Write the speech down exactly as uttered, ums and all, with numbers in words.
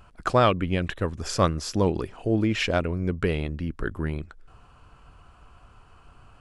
A cloud began to cover the sun slowly, wholly shadowing the bay in deeper green.